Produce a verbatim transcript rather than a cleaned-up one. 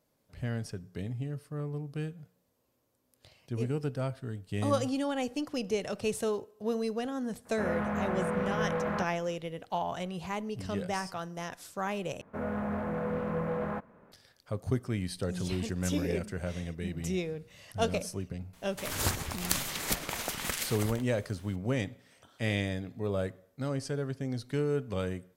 parents had been here for a little bit. Did it, we go to the doctor again? Oh, you know what? I think we did. Okay, so when we went on the third, I was not dilated at all, and he had me come yes. back on that Friday. How quickly you start to lose your memory dude. after having a baby. Dude. Okay. Not sleeping. Okay. So we went, yeah, because we went, and we're like, no, he said everything is good. Like,